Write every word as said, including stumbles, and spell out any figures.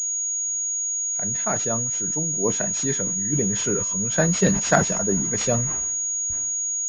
韩岔乡是中国陕西省榆林市衡山县下辖的一个乡。